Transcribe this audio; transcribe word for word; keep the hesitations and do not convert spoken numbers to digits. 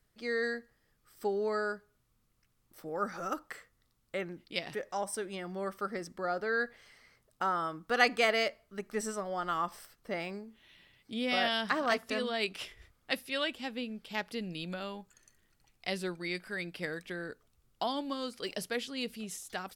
figure for for Hook and yeah. also, you know, more for his brother. Um, but I get it. Like, this is a one-off thing. Yeah, but I like. I feel them. like I feel like having Captain Nemo as a reoccurring character, almost like, especially if he stops